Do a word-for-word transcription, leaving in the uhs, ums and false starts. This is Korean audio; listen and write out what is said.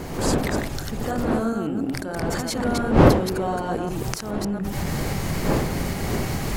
일단은 그러니까 사실은 저희가 이천